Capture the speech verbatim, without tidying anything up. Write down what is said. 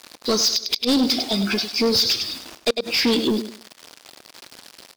was detained and refused entry in